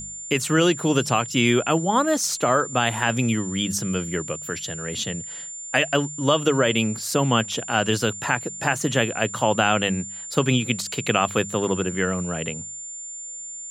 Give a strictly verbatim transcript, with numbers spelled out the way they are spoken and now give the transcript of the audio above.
It's really cool to talk to you. I want to start by having you read some of your book, First Generation. I, I love the writing so much. Uh, there's a pack, passage I, I called out and I was hoping you could just kick it off with a little bit of your own writing.